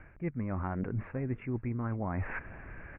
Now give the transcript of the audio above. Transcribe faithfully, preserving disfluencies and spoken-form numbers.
Give me your hand and say that you will be my wife.